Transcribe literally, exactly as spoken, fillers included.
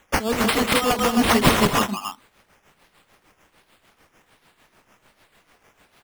德语是多了东西是什么？